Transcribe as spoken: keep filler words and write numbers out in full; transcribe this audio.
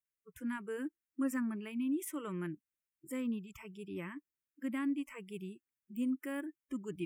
सावथुनाबो मोजां मोनलायनायनि सल'मोन, जायनि दिथागिरिया गोदान दिथागिरि दिनकर तूगुदीप।